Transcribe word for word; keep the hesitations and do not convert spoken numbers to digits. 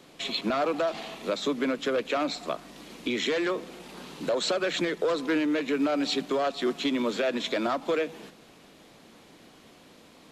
naroda za sudbinu čovečanstva i želju da u sadašnjoj ozbiljnoj međunarodnoj situaciji učinimo zajedničke napore